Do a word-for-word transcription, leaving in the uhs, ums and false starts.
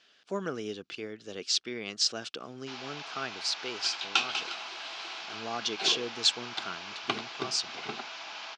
Formerly it appeared that experience left only one kind of space to logic, and logic showed this one kind to be impossible.